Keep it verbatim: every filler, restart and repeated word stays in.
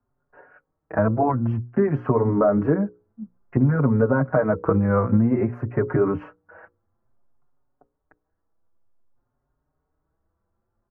Yani bu ciddi bir sorun bence. Bilmiyorum neden kaynaklanıyor, neyi eksik yapıyoruz.